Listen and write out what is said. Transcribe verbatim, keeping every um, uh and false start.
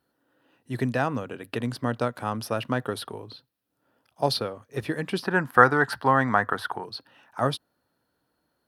You can download it at gettingsmart.com slash microschools. Also, if you're interested in further exploring microschools, our